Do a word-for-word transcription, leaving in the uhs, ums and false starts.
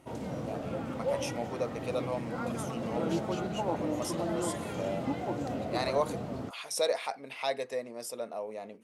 ما كانش موجود قبل كده، اللي هو ما تحسوش ان هو مش مش مش معمول له مثلا نسخ، آه، يعني واخد ح- سارق حق من حاجة تاني مثلا، او يعني